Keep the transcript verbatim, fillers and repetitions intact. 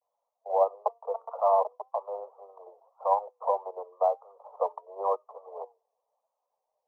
one can carve amazingly strong, prominent magnets from neodymium.